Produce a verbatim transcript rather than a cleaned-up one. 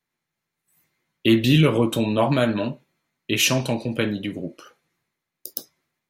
Et Bill retombe normalement et chante en compagnie du groupe.